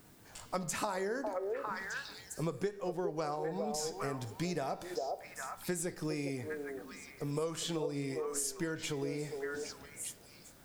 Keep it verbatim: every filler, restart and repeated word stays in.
I'm tired. I'm tired. I'm a bit overwhelmed and beat up, physically, emotionally, spiritually.